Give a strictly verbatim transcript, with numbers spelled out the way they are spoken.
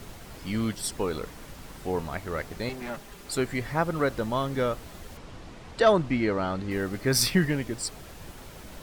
Huge spoiler for My Hero Academia. So if you haven't read the manga, don't be around here because you're gonna get